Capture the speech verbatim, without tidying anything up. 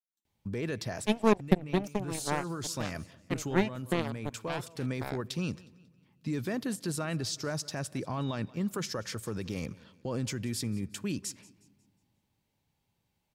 Beta test, nicknamed the Server Slam, which will run from May twelfth to May fourteenth. The event is designed to stress test the online infrastructure for the game while introducing new tweaks